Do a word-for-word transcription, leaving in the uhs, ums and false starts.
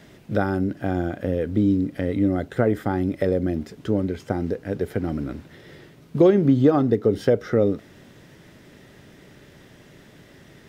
than uh, uh, being uh, you know, a clarifying element to understand the, uh, the phenomenon. Going beyond the conceptual